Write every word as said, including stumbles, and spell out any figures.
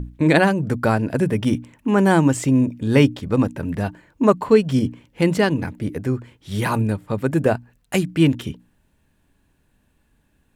ꯉꯔꯥꯡ ꯗꯨꯀꯥꯟ ꯑꯗꯨꯗꯒꯤ ꯃꯅꯥ-ꯃꯁꯤꯡ ꯂꯩꯈꯤꯕ ꯃꯇꯝꯗ ꯃꯈꯣꯏꯒꯤ ꯍꯦꯟꯖꯥꯡ-ꯅꯥꯄꯤ ꯑꯗꯨ ꯌꯥꯝꯅ ꯐꯕꯗꯨꯗ ꯑꯩ ꯄꯦꯟꯈꯤ꯫